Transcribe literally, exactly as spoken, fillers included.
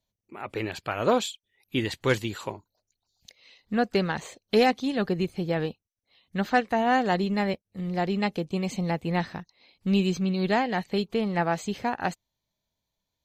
apenas para dos, y después dijo: No temas, he aquí lo que dice Yahvé. No faltará la harina, de, la harina que tienes en la tinaja, ni disminuirá el aceite en la vasija hasta